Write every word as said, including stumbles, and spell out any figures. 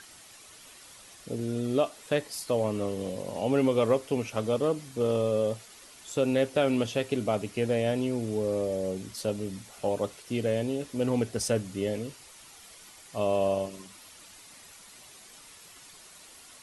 لا فاكس طبعا، أنا عمري ما جربته ومش هجرب. آه، خصوصا ان هي بتعمل مشاكل بعد كده يعني، وبتسبب حوارات كتيرة يعني، منهم التسدي يعني. آه